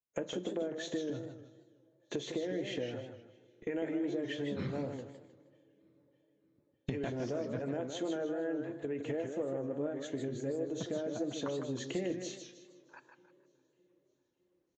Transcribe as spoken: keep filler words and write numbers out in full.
That's what the blacks do. It's a scary show. You know, he was actually an adult. He was an adult. And that's when I learned to be careful around the blacks, because they will disguise themselves as kids.